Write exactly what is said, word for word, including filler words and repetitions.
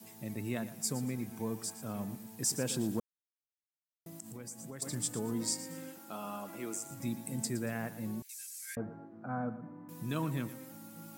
and he had so many books, um, especially West, Western stories. Um, he was deep into that, and I've known him